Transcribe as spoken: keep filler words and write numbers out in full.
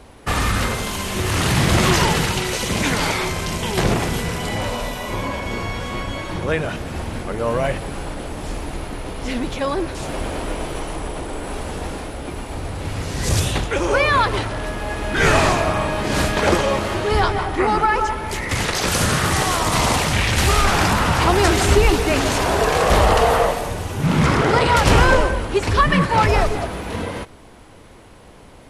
Elena, are you all right? Did we kill him? Leon! Leon, you all right? Tell me I'm seeing things! Leon, move! He's coming for you!